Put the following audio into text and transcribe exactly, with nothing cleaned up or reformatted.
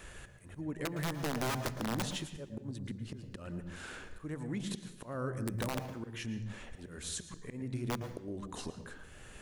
And who would ever have believed that the mischief that woman's beauty has done could have reached as far in the dark direction as our super-annotated old clerk?